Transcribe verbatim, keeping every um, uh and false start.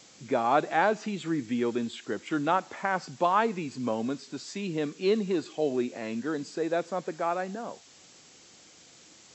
God, as he's revealed in Scripture, not pass by these moments to see him in his holy anger and say, that's not the God I know.